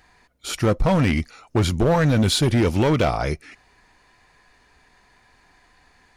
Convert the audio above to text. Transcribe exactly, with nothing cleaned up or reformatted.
Strepponi was born in the city of Lodi